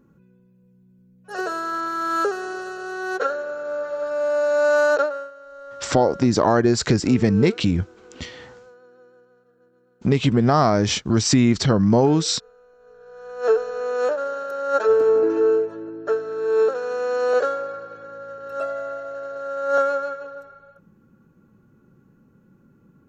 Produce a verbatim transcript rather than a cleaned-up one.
fault these artists, because even Nicki, Nicki Minaj received her most